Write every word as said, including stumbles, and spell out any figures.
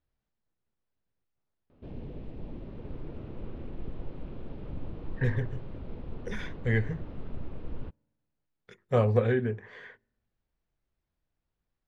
Vallahi öyle.